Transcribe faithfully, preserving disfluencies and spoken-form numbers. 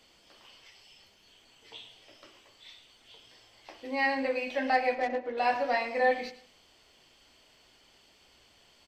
ഇത് ഞാൻ എൻ്റെ വീട്ടിലുണ്ടാക്കിയപ്പോൾ എൻ്റെ പിള്ളേർക്ക് ഭയങ്കരമായിട്ട് ഇഷ്ടം